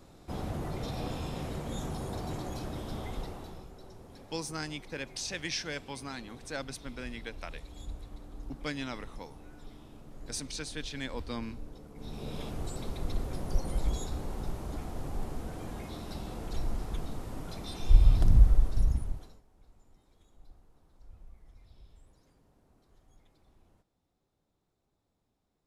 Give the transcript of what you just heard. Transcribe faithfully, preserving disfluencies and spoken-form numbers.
Poznání, které převyšuje poznání. On chce, aby jsme byli někde tady. Úplně na vrcholu. Já jsem přesvědčený o tom,